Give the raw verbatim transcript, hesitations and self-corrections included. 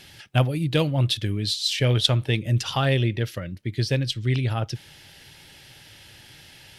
Now, what you don't want to do is show something entirely different, because then it's really hard to